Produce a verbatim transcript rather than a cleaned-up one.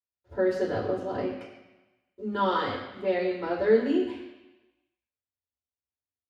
person that was like not very motherly.